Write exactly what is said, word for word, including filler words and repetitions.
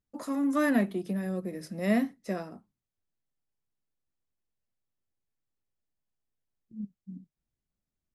考えないといけないわけですね。じゃあ。うん